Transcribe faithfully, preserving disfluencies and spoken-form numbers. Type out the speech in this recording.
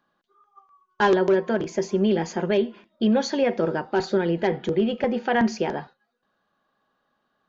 El laboratori s'assimila a servei i no se li atorga personalitat jurídica diferenciada.